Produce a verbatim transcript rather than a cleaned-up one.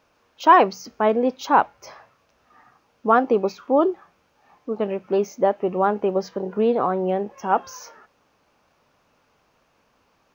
Chives finely chopped. one tablespoon. We can replace that with one tablespoon green onion tops.